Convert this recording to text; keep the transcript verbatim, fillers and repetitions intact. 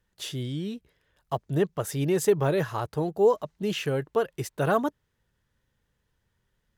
छी! अपने पसीने से भरे हाथों को अपनी शर्ट पर इस तरह मत